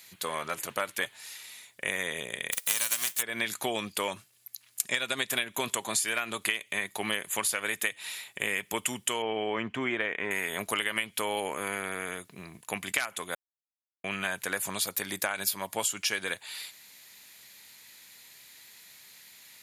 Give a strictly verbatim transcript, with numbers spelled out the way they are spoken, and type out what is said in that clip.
D'altra parte eh, era da mettere nel conto. Era da mettere nel conto, considerando che, eh, come forse avrete eh, potuto intuire, è un collegamento eh, complicato. Un telefono satellitare, insomma, può succedere